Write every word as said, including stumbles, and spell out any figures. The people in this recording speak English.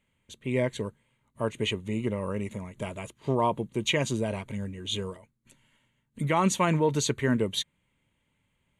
P X or Archbishop Vigano or anything like that. That's probably, the chances of that happening are near zero. Gonzwein will disappear into obscurity.